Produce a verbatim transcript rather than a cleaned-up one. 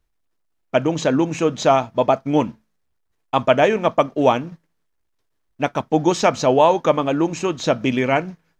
kadung sa lungsod sa Babatngon. Ang padayon nga pag-uwan nakapugosab sa wow ka mga lungsod sa biliran